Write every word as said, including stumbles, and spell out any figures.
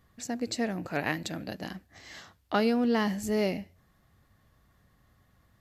پرسیدم که چرا اون کار انجام دادم. آیا اون لحظه